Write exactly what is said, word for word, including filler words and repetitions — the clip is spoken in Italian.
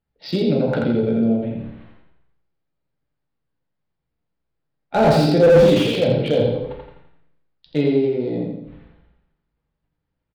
Sì, non ho capito, perdonami. Ah, si interagisce, certo, certo. E